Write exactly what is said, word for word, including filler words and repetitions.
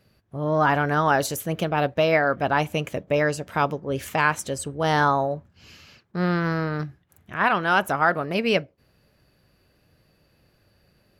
Oh, I don't know. I was just thinking about a bear, but I think that bears are probably fast as well. Hmm. I don't know. That's a hard one. Maybe a